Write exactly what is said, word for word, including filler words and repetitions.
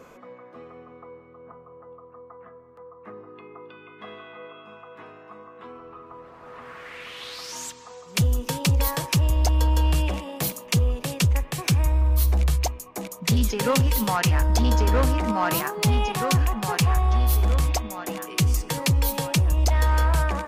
DJ Rohit Maurya DJ Rohit Maurya DJ Rohit Maurya DJ Rohit Maurya